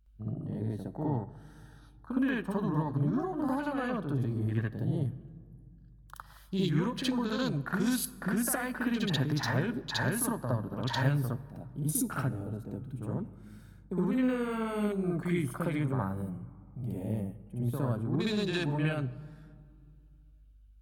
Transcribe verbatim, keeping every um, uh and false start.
얘기했었고, 근데 저도 물어봤고 유럽은 하잖아요 또 얘기를 했더니 이 유럽 친구들은 그, 그 사이클이 좀 되게 자유, 자연스럽다 그러더라고요. 자연스럽다, 익숙하네요. 어렸을 때부터 좀. 우리는 그게 익숙하지가 좀 않은 게 좀 있어가지고, 우리는 이제 보면